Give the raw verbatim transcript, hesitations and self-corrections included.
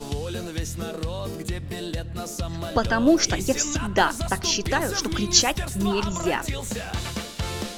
Весь народ, где билет на самолет. Потому что я всегда так считаю, что кричать нельзя.